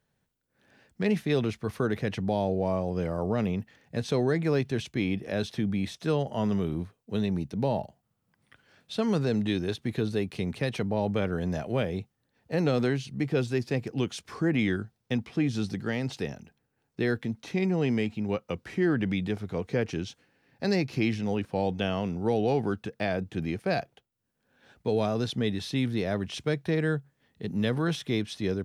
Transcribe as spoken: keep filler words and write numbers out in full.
Many fielders prefer to catch a ball while they are running, and so regulate their speed as to be still on the move when they meet the ball. Some of them do this because they can catch a ball better in that way, and others because they think it looks prettier and pleases the grandstand. They are continually making what appear to be difficult catches, and they occasionally fall down and roll over to add to the effect. But while this may deceive the average spectator, it never escapes the other